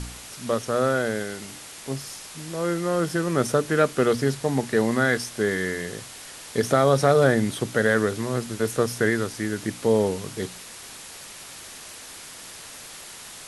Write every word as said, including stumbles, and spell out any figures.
basada en, pues, no, no decir una sátira, pero sí es como que una, este, está basada en superhéroes, ¿no? Es de estas series así de tipo de